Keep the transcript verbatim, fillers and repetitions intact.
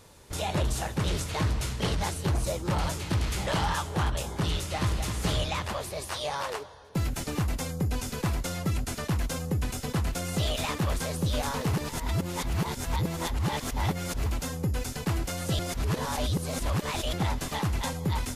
Y el exorcista pida sin sermón, no agua bendita, sí la posesión. Sí la posesión. Sí, no hice su maleta.